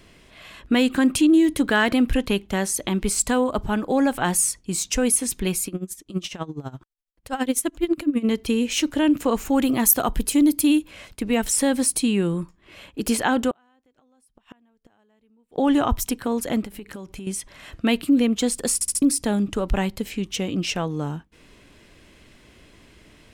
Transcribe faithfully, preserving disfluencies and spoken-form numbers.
May He continue to guide and protect us and bestow upon all of us His choicest blessings, inshallah. To our recipient community, shukran for affording us the opportunity to be of service to you. It is our dua that Allah subhanahu wa ta'ala remove all your obstacles and difficulties, making them just a stepping stone to a brighter future, inshallah.